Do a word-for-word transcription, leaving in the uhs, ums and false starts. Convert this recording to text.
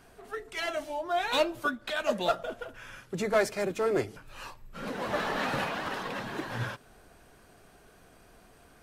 Unforgettable, man. Unforgettable. Would you guys care to join me?